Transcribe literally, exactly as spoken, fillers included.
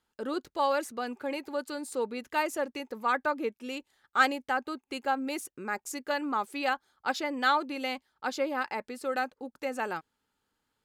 Ruth powers बंदखणींत वचून सोबीतकाय सर्तींत वांटो घेतली आनी तातूंत तिका मिस मेक्सिकन माफिया अशें नांव दिलें अशें ह्या एपिसोडांत उक्तें जालां.